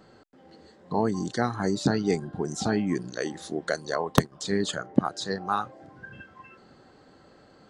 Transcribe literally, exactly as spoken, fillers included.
我依家喺西營盤西源里附近有停車場泊車嗎